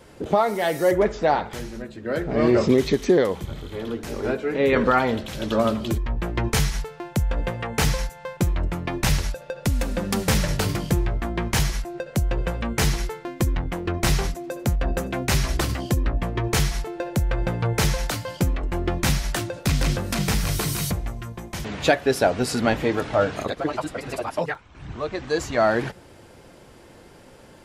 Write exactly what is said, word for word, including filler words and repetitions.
The Pong Guy, Greg Wittstock. Nice to meet you, Greg. Welcome. Nice to meet you too. Patrick. Hey, I'm Brian. I'm Brian. Check this out. This is my favorite part. Look at this yard.